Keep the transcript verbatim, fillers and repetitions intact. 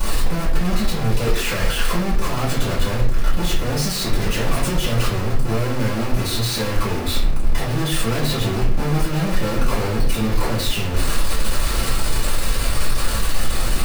Now permitted to make extracts from a private letter which bears the signature of a gentleman well known in business circles, and whose veracity we have now heard called in question.